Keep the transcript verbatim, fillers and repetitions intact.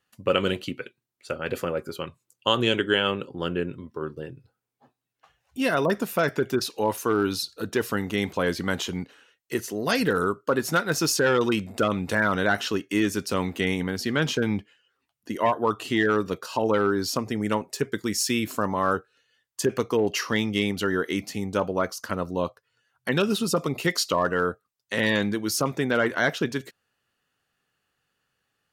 but I'm going to keep it. So I definitely like this one. On the Underground, London, Berlin. Yeah, I like the fact that this offers a different gameplay. As you mentioned, it's lighter, but it's not necessarily dumbed down. It actually is its own game. And as you mentioned, the artwork here, the color is something we don't typically see from our typical train games or your eighteen X X kind of look. I know this was up on Kickstarter, and it was something that I, I actually did